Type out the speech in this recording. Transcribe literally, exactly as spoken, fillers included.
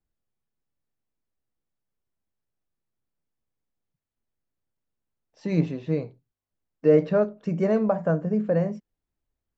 Sí, sí, sí. De hecho, sí tienen bastantes diferencias.